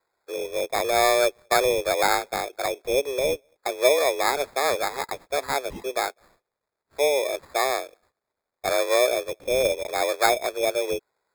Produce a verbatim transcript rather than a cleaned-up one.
music. I know it's funny to laugh at, but I did make, I wrote a lot of songs. I, ha- I still have a shoebox full of songs that I wrote as a kid, and I would write every other week.